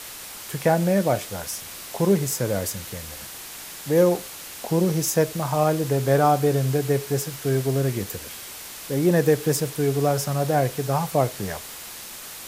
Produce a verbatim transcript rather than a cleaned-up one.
Tükenmeye başlarsın. Kuru hissedersin kendini. Ve o kuru hissetme hali de beraberinde depresif duyguları getirir. Ve yine depresif duygular sana der ki daha farklı yap.